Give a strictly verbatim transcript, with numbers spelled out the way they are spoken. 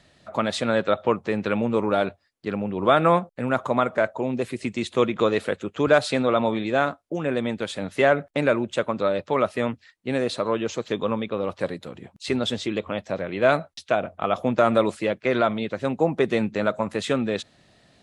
conexiones de transporte entre el mundo rural y el mundo urbano, en unas comarcas con un déficit histórico de infraestructura, siendo la movilidad un elemento esencial en la lucha contra la despoblación y en el desarrollo socioeconómico de los territorios. Siendo sensibles con esta realidad, instar a la Junta de Andalucía, que es la administración competente en la concesión de